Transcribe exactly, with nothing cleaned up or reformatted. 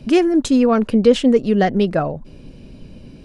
give them to you on condition that you let me go.